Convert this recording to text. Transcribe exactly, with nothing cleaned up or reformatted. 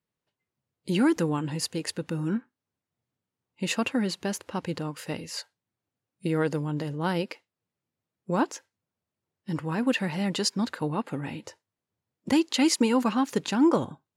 "You're the one who speaks baboon." He shot her his best puppy dog face. "You're the one they like." "What?" And why would her hair just not cooperate? "They chased me over half the jungle."